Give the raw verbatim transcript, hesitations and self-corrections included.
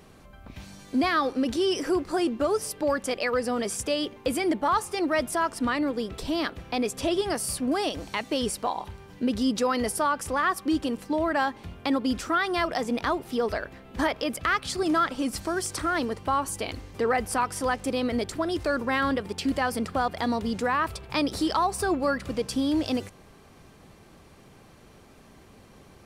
Now, McGee, who played both sports at Arizona State, is in the Boston Red Sox minor league camp and is taking a swing at baseball. McGee joined the Sox last week in Florida and will be trying out as an outfielder, but it's actually not his first time with Boston. The Red Sox selected him in the twenty-third round of the two thousand twelve M L B draft, and he also worked with the team in